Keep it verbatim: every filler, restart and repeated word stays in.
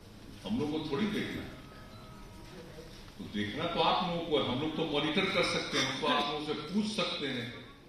हम लोग को थोड़ी देखना है, तो देखना तो आप लोगों को है। हम लोग तो मॉनिटर कर सकते हैं, हम तो आप लोगों से पूछ सकते हैं